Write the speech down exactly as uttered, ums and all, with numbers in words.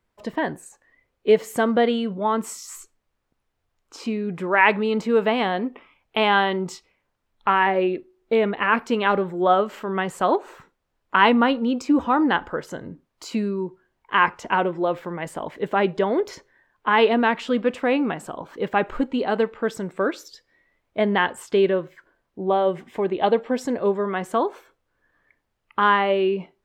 self-defense. If somebody wants to drag me into a van and I am acting out of love for myself, I might need to harm that person to act out of love for myself. If I don't, I am actually betraying myself. If I put the other person first and that state of love for the other person over myself, I